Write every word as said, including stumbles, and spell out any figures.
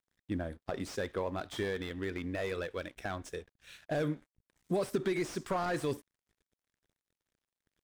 you know, like you said, go on that journey and really nail it when it counted. Um, what's the biggest surprise or